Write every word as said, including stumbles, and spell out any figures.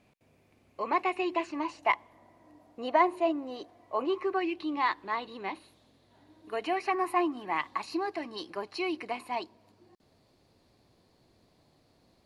お待たせいたしました。にばん線に荻窪行きが参ります。ご乗車の際には足元にご注意ください。